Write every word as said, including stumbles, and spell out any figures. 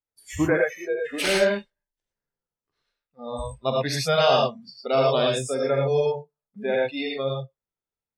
Všude, všude, všude. No, napište nám zprávu na Instagramu, v jakým